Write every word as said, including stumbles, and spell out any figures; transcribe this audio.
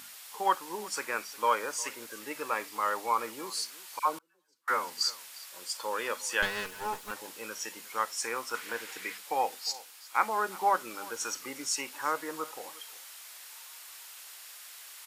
Court rules against lawyers seeking to legalize marijuana use on grounds. And story of C I A involvement in inner-city drug sales admitted to be false. I'm Oren Gordon, and this is B B C Caribbean Report.